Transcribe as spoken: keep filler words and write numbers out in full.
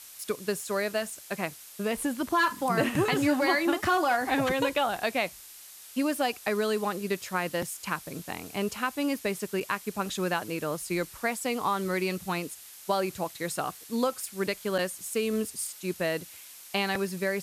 sto- the story of this? Okay. This is the platform. And you're wearing the color. I'm wearing the color. Okay. He was like, I really want you to try this tapping thing. And tapping is basically acupuncture without needles. So you're pressing on meridian points while you talk to yourself. Looks ridiculous, seems stupid. And I was very